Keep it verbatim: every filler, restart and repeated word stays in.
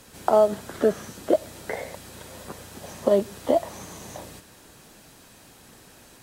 of the stick. Just like this.